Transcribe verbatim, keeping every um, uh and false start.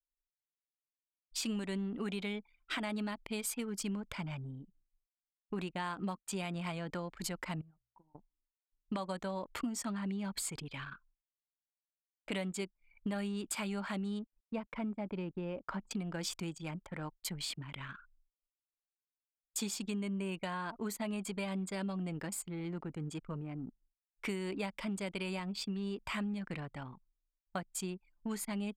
식물은 우리를 하나님 앞에 세우지 못하나니 우리가 먹지 아니하여도 부족함이 없고 먹어도 풍성함이 없으리라. 그런즉 너희 자요함이 약한 자들에게 거치는 것이 되지 않도록 조심하라. 지식 있는 네가 우상의 집에 앉아 먹는 것을 누구든지 보면 그 약한 자들의 양심이 담력을 얻어 어찌 우상의